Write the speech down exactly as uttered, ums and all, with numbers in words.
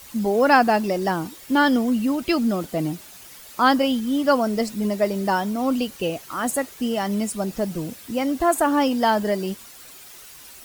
Bore ಆದಾಗ್ಲೆಲ್ಲ ನಾನು YouTube ನೋಡ್ತೇನೆ. ಆದ್ರೆ ಈಗ ಒಂದಷ್ಟ್ ದಿನಗಳಿಂದ ನೋಡ್ಲಿಕ್ಕೆ ಆಸಕ್ತಿ ಅನ್ನಿಸ್ವಂಥದ್ದು ಎಂಥ ಸಹ ಇಲ್ಲ ಅದ್ರಲ್ಲಿ.